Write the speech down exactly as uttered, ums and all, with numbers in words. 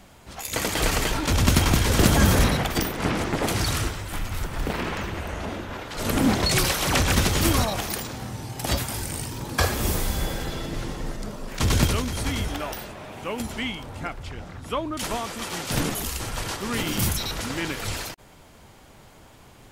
Zone C lost. Zone B captured. Zone advantage in three minutes.